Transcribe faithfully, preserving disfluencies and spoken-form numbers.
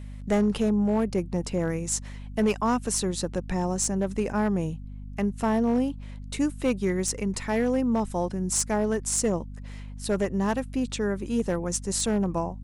Then came more dignitaries, and the officers of the palace and of the army, and finally two figures entirely muffled in scarlet silk, so that not a feature of either was discernible.